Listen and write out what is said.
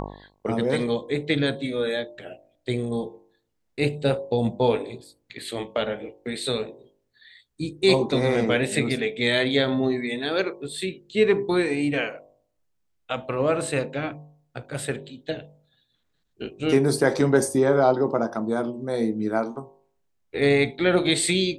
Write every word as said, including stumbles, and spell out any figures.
A Porque ver, tengo este látigo de acá, tengo estas pompones que son para los pezones. Y ok, esto que me parece que el- le quedaría muy bien. A ver, si quiere puede ir a, a probarse acá, acá cerquita. Yo- yo- ¿tiene usted aquí un vestir, algo para cambiarme y mirarlo? eh, claro que sí,